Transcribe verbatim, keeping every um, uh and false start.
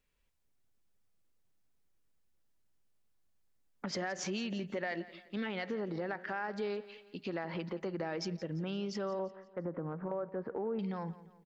O sea, sí, literal. Imagínate salir a la calle y que la gente te grabe sin permiso, que te tome fotos. Uy, no.